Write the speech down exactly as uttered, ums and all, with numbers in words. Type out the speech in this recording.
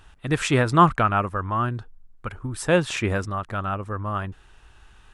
And if she has not gone out of her mind, but who says she has not gone out of her mind?